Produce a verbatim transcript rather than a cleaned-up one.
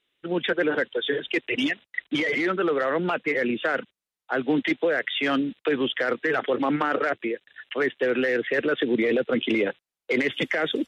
muchas de las actuaciones que tenían, y ahí es donde lograron materializar algún tipo de acción, pues buscar de la forma más rápida restablecer la seguridad y la tranquilidad. En este caso,